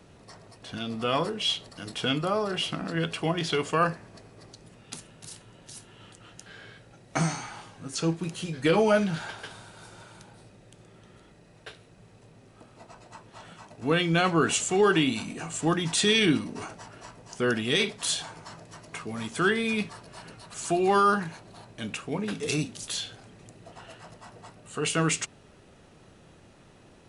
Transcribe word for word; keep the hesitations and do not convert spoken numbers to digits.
ten dollars and ten dollars. All right, we got twenty so far. Let's hope we keep going. Winning numbers forty, forty-two, thirty-eight, twenty-three, four, and twenty-eight. First number's